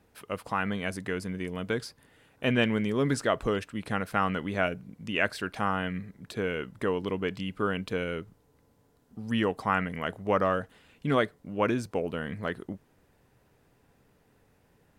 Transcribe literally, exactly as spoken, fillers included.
of climbing as it goes into the Olympics. And then when the Olympics got pushed, we kind of found that we had the extra time to go a little bit deeper into real climbing. Like what are, you know, like what is bouldering? Like